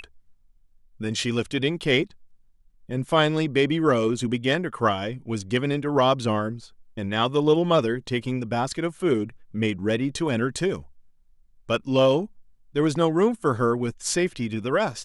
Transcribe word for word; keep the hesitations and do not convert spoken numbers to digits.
stopped. Then she lifted in Kate, and finally baby Rose, who began to cry, was given into Rob's arms, and now the little mother, taking the basket of food, made ready to enter too. But lo, there was no room for her with safety to the rest.